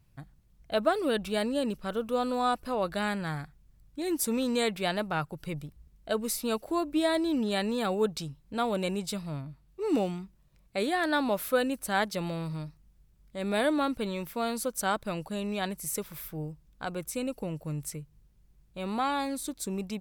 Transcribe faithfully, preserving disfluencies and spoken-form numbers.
Ɛba no aduane a nipa dodoɔ no apɛ wɔ Ghana, yɛntumi nyɛ aduane baako pɛ bi. Abusuakuo biara ne nnuane a wodi na wɔn ani gye ho. Mmom, ɛyɛ a na mmɔfra ni taa gye mo ho. Mmarima mpanyimfo nso taa pɛ nkwan nnuane te sɛ fufuo, abatie ne konkonte. Mmaa nso tumi di